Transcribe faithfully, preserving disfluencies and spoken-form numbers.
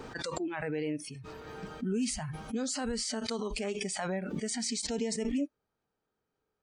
Ato cunha reverencia. Luísa, non sabes xa todo o que hai que saber desas historias de príncipes?